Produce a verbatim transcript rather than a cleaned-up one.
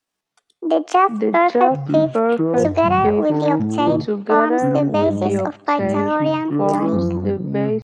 The just the perfect fit together with the octave forms the basis of Pythagorean trick.